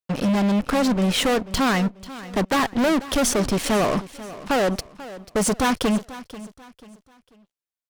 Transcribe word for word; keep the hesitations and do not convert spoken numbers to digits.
in an incredibly short time that that low Kisselty fellow, Hurd, was attacking